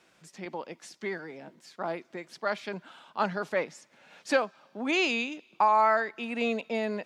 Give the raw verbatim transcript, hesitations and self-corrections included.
table experience, right? The expression on her face. So we are eating in